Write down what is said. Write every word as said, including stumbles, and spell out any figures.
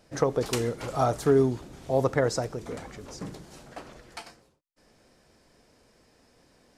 Tropic uh, through all the paracyclic reactions.